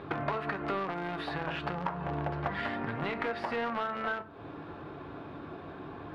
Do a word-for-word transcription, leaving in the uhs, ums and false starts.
Любовь, которую все ждут, но не ко всем она